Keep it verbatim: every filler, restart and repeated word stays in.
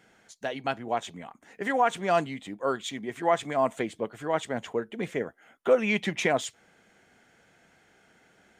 that you might be watching me on. If you're watching me on YouTube, or excuse me, if you're watching me on Facebook, if you're watching me on Twitter, do me a favor, go to the YouTube channel.